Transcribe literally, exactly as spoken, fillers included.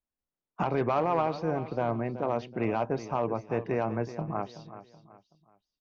Arribà a la base d'entrenament de les brigades a Albacete al mes de març.